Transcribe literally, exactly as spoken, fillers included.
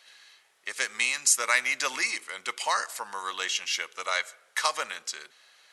if it means that I need to leave and depart from a relationship that I've covenanted,